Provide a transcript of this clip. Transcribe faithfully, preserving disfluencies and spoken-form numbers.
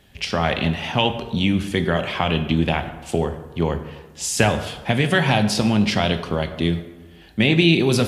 try and help you figure out how to do that for yourself. Have you ever had someone try to correct you? Maybe it was a